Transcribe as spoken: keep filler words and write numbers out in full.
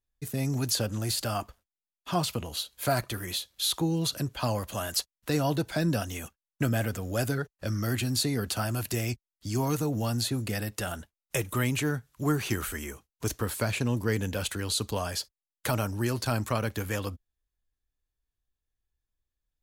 everything would suddenly stop. Hospitals, factories, schools, and power plants, they all depend on you. No matter the weather, emergency, or time of day, you're the ones who get it done. At Grainger, we're here for you with professional-grade industrial supplies. Count on real-time product availability.